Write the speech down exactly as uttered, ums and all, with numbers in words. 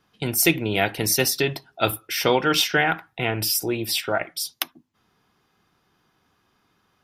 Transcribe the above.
Insignia consisted of shoulder strap and sleeve stripes.